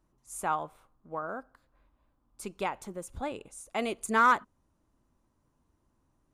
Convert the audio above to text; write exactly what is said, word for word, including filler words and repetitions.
self-work to get to this place. And it's not